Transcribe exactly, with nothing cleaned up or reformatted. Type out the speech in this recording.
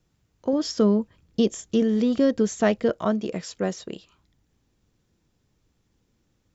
also it's illegal to cycle on the expressway